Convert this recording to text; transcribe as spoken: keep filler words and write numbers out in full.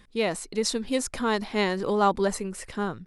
Yes, it is from his kind hands all our blessings come.